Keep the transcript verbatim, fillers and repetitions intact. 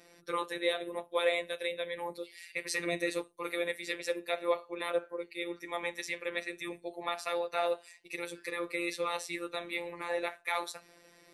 trote de algunos cuarenta, treinta minutos, especialmente eso porque beneficia mi salud cardiovascular, porque últimamente siempre me he sentido un poco más agotado y creo, creo que eso ha sido también una de las causas